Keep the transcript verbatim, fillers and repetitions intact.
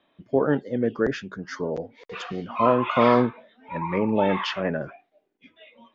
Important immigration control between Hong Kong and mainland China.